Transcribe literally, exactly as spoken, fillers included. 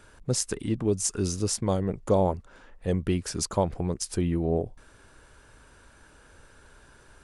Mister Edwards is this moment gone, and begs his compliments to you all.